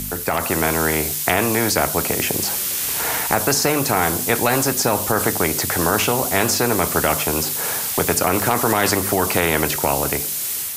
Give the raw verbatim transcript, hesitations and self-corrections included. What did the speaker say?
documentary, and news applications. At the same time, it lends itself perfectly to commercial and cinema productions with its uncompromising four K image quality.